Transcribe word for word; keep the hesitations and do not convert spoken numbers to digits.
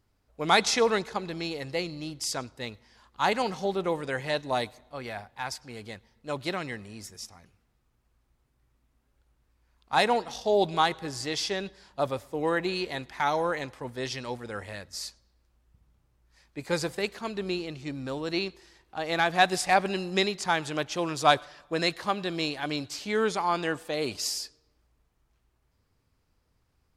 When my children come to me and they need something, I don't hold it over their head like, oh yeah, ask me again. No, get on your knees this time. I don't hold my position of authority and power and provision over their heads. Because if they come to me in humility, uh, and I've had this happen many times in my children's life, when they come to me, I mean, tears on their face.